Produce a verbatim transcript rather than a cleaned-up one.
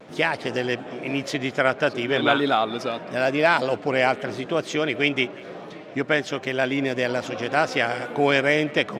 Chiacchiere delle inizi di trattative, sì, ma Al-Hilal, esatto. Nell'Al-Hilal oppure altre situazioni, quindi io penso che la linea della società sia coerente con